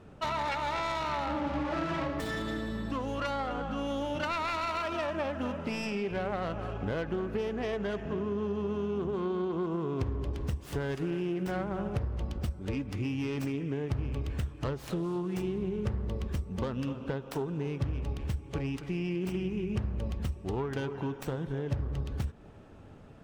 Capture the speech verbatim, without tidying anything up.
ದೂರ ದೂರ ಎರಡು ತೀರ ನಡುವೆ ನೆನಪು ಸರಿನಾ ವಿಧಿಯೇ ನಿನಗೆ ಅಸೂಯೆ ಬಂತ ಕೊನೆಗೆ ಪ್ರೀತಿಲಿ ಒಡಕು ತರಲು